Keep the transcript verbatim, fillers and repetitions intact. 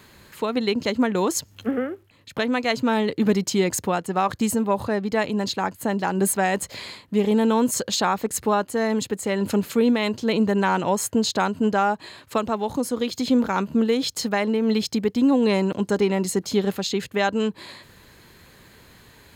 Vor, wir legen gleich mal los. Mhm. Sprechen wir gleich mal über die Tierexporte. War auch diese Woche wieder in den Schlagzeilen landesweit. Wir erinnern uns, Schafexporte, im Speziellen von Fremantle in den Nahen Osten, standen da vor ein paar Wochen so richtig im Rampenlicht, weil nämlich die Bedingungen, unter denen diese Tiere verschifft werden,